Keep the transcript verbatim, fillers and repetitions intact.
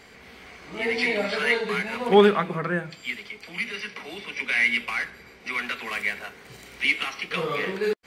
ये देखिए वो आपको फट रहा है, ये देखिए पूरी तरह से ठोस हो चुका है ये पार्ट जो अंडा तोड़ा गया था, तो ये प्लास्टिक का हो गया है।